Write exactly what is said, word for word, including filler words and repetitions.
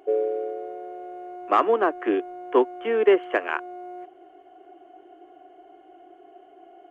まもなく特急列車が